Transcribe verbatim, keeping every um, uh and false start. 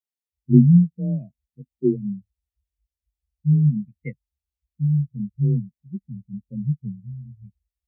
หรือไม่ก็ทบทวนเพิ่มบัดเจ็ตจ้างคนเพิ่มที่สำคัญคนให้คนได้นะครับ